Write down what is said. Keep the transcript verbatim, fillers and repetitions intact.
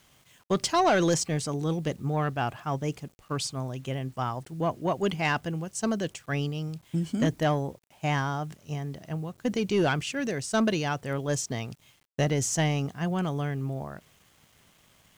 Well, tell our listeners a little bit more about how they could personally get involved. What what would happen? What's some of the training mm-hmm. that they'll have, and, and what could they do? I'm sure there's somebody out there listening that is saying, I want to learn more.